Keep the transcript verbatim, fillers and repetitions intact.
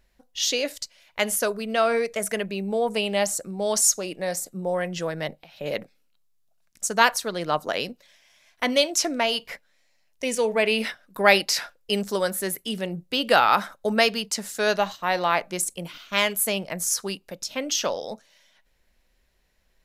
shift. And so we know there's going to be more Venus, more sweetness, more enjoyment ahead. So that's really lovely. And then to make these already great influences even bigger, or maybe to further highlight this enhancing and sweet potential,